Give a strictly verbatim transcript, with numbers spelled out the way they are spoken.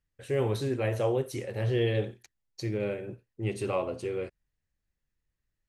虽然我是来找我姐，但是这个你也知道了，这个